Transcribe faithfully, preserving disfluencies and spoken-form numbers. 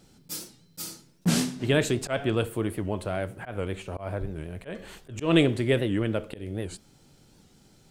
You can actually tap your left foot if you want to have, have that extra hi-hat in there, okay? So joining them together, you end up getting this.